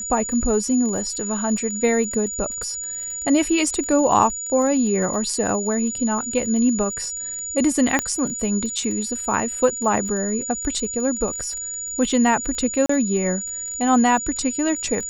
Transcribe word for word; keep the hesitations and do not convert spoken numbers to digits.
by composing a list of a hundred very good books, and if he is to go off for a year or so where he cannot get many books, it is an excellent thing to choose a five-foot library of particular books, which in that particular year and on that particular trip